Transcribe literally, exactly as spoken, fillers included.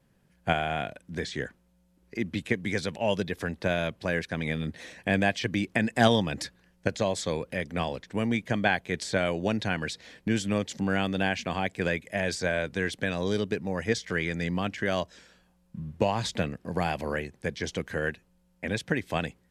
uh, this year it beca- because of all the different uh, players coming in. And, and that should be an element that's also acknowledged. When we come back, it's uh, one-timers, news and notes from around the National Hockey League, as uh, there's been a little bit more history in the Montreal-Boston rivalry that just occurred, and it's pretty funny.